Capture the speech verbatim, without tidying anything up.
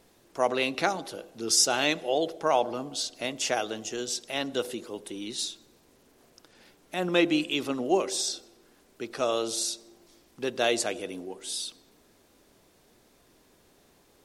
probably encounter the same old problems and challenges and difficulties, and maybe even worse, because the days are getting worse.